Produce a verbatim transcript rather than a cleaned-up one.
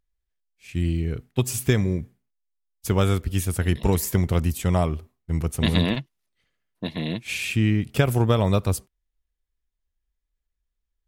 și tot sistemul se bazează pe chestia asta că e prost, sistemul tradițional de învățământ. Uh-huh. Uh-huh. Și chiar vorbea la un dat,